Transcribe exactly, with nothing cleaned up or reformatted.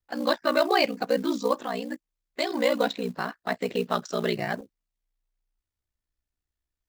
Eu não gosto de lavar o banheiro, o cabelo dos outros ainda. Tem o meu, eu gosto de limpar, mas tem que limpar porque sou obrigado.